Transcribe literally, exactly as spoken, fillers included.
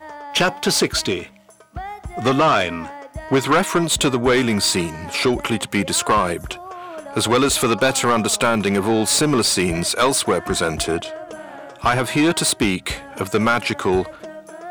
Chapter sixty. The line, with reference to the whaling scene shortly to be described, as well as for the better understanding of all similar scenes elsewhere presented, I have here to speak of the magical